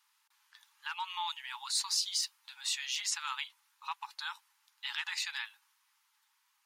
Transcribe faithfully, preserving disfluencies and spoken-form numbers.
L'amendement numéro cent six de Monsieur Gilles Savary, rapporteur, est rédactionnel.